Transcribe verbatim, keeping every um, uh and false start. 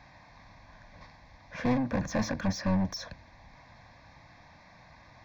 фильм принцесса красавица